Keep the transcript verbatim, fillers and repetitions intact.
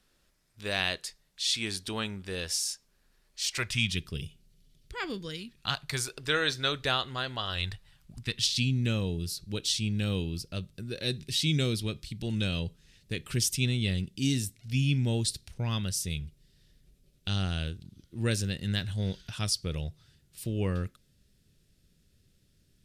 that she is doing this strategically. Probably. Because uh, there is no doubt in my mind that she knows what she knows. Uh, uh, she knows what people know, that Cristina Yang is the most promising uh, resident in that whole hospital for